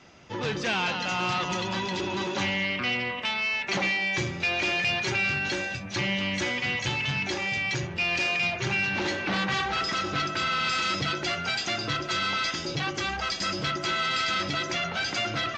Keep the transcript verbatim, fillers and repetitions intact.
जाता हूँ